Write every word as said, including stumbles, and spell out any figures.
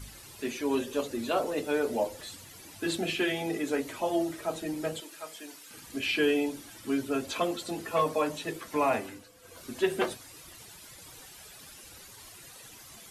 to show us just exactly how it works. This machine is a cold cutting, metal cutting machine with a tungsten carbide tip blade. The difference